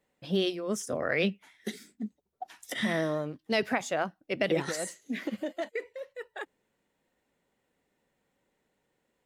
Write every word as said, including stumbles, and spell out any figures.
hear your story. um, no pressure. It better yes. be good.